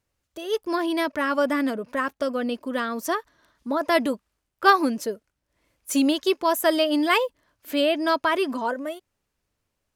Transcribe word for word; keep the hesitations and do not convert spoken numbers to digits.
प्रत्येक महिना प्रावधानहरू प्राप्त गर्ने कुरा आउँछ म त ढुक्क हुन्छु। छिमेकी पसलले यिनलाई फेड नपारी घरमै